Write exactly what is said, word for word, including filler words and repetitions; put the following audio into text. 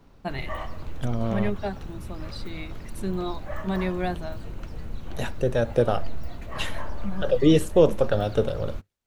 だね。あマリオカートもそうだし、普通のマリオブラザーズ。あ、やってたやってた。あと Wii スポーツとかもやってたよ、俺。